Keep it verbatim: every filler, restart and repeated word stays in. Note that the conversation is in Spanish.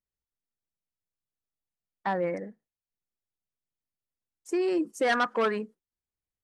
A ver. Sí, se llama Cody.